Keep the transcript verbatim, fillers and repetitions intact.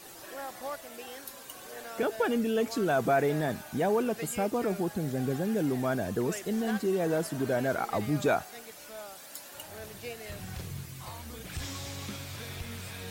Kamfanin dillancin labarai nan ya wallafa sabon rahoton zanga-zangar lumana da wasu 'yan Najeriya za su gudanar a Abuja.